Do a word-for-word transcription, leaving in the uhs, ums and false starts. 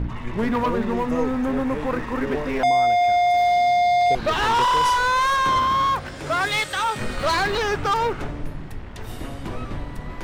Güey, no mames, no mames, no, no, no, no, corre, corre, vete. ¡Ah! ¡Pablito! ¡Pablito!